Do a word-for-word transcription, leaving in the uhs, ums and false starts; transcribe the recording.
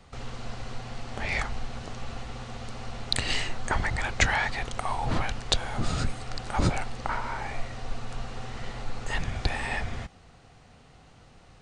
here. And we're gonna drag it over to the other eye. And then